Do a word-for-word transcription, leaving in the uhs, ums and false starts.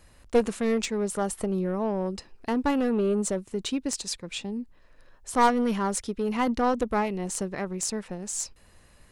Though the furniture was less than a year old, and by no means of the cheapest description, slovenly housekeeping had dulled the brightness of every surface.